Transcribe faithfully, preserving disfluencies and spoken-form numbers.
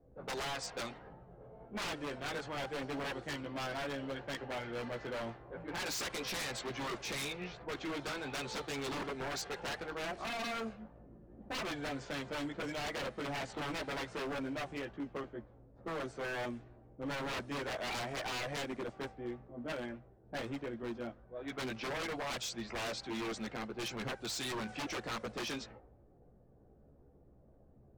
the last stunt? No, I didn't. I just when I think whatever came to mind. I didn't really think about it that much at all. If you had a second chance, would you have changed what you had done and done something a little bit more spectacular, perhaps? Uh, probably done the same thing because, you know, I got a pretty high score on that, but like I said, it wasn't enough. He had two perfect scores, so um, no matter what I did, I, I, I had to get a fifty on that end. Hey, he did a great job. Well, you've been a joy to watch these last two years in the competition. We hope to see you in future competitions.